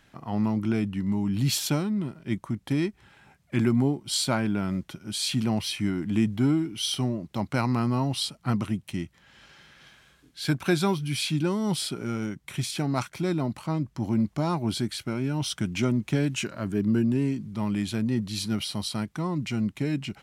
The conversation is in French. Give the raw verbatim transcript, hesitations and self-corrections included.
en anglais du mot « listen », écouter, et le mot « silent », silencieux. Les deux sont en permanence imbriqués. Cette présence du silence, euh, Christian Marclay l'emprunte pour une part aux expériences que John Cage avait menées dans les années dix-neuf cent cinquante. John Cage